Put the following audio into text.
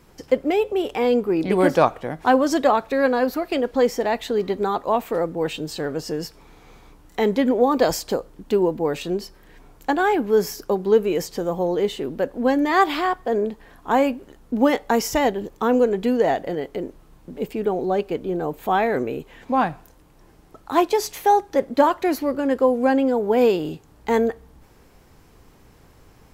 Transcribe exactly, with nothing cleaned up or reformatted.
It made me angry. You were a doctor. I was a doctor, and I was working in a place that actually did not offer abortion services and didn't want us to do abortions. And I was oblivious to the whole issue. But when that happened, I went, I said, I'm going to do that. And, it, and if you don't like it, you know, fire me. Why? I just felt that doctors were going to go running away. And